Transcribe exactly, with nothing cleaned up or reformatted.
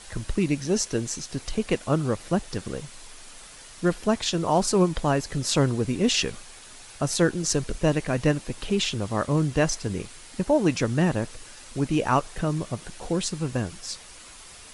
Complete existence is to take it unreflectively. Reflection also implies concern with the issue, a certain sympathetic identification of our own destiny, if only dramatic, with the outcome of the course of events.